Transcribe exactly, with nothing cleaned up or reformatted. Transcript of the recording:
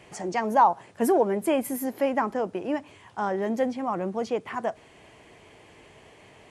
层这样绕。可是我们这一次是非常特别，因为呃仁增千宝仁波切它的